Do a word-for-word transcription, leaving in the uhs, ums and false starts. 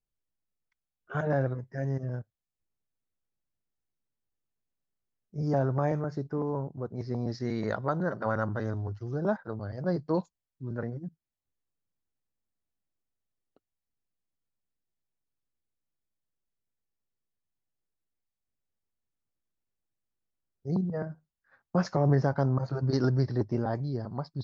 Ada ada penelitiannya. Iya lumayan mas itu buat ngisi-ngisi apa enggak nambah-nambah ilmu juga lah lumayan lah itu sebenarnya. Iya. Mas kalau misalkan Mas lebih lebih teliti lagi ya, Mas